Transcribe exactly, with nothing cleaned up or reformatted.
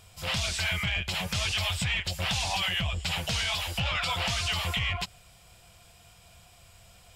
A szemed nagyon szép, a hajad olyan boldog vagyok én.